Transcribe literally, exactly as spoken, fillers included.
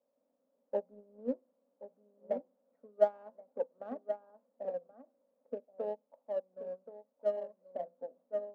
obese, natural,